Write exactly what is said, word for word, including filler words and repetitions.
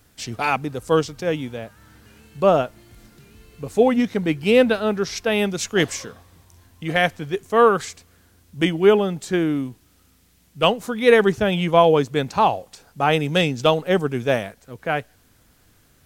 Shoot, I'll be the first to tell you that. But before you can begin to understand the Scripture, you have to th- first be willing to, don't forget everything you've always been taught by any means. Don't ever do that, okay?